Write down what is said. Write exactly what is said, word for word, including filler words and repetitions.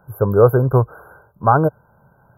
som vi også er inde på, mange